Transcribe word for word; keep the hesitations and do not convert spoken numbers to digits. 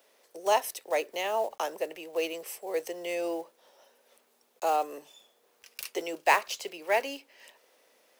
left right now. I'm going to be waiting for the new um, the new batch to be ready.